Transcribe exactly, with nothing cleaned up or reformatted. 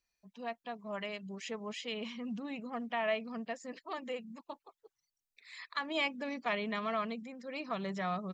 তো একটা ঘরে বসে বসে দুই ঘন্টা আড়াই ঘন্টা সিনেমা দেখবো, আমি একদমই পারি না। আমার অনেকদিন ধরেই হলে যাওয়া হচ্ছে